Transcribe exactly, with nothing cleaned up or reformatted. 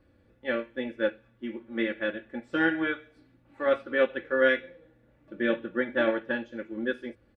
you know, things that he may have had a concern with for us to be able to correct, to be able to bring to our attention if we're missing